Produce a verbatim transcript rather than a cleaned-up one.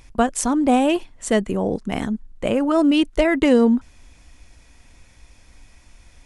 "But someday," said the old man, "they will meet their doom."